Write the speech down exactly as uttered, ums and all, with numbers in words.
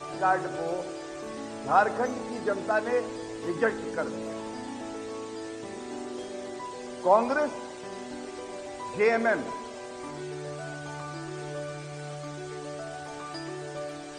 Card को झारखंड की जनता ने रिजेक्ट कर दिया। कांग्रेस जेएमएम